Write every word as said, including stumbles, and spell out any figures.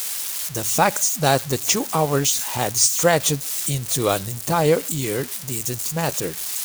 The fact that the two hours had stretched into an entire year didn't matter.